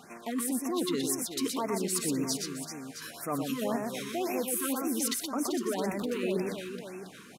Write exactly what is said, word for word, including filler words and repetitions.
and some villages to either streams. From here, they head southeast onto the Grand Parade.